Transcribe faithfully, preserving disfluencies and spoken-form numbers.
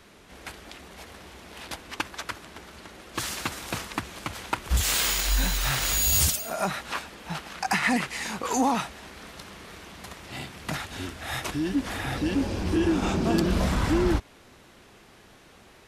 Hej, wow.